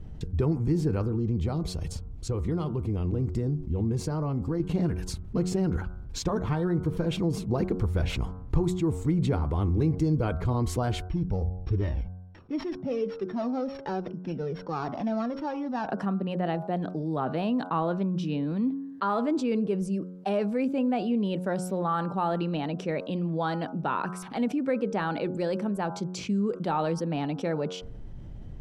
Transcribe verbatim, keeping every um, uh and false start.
don't visit other leading job sites. So if you're not looking on LinkedIn, you'll miss out on great candidates like Sandra. Start hiring professionals like a professional. Post your free job on linkedin.com slash people today. This is Paige, the co-host of Giggly Squad, and I want to tell you about a company that I've been loving, Olive and June. Olive and June gives you everything that you need for a salon-quality manicure in one box. And if you break it down, it really comes out to two dollars a manicure, which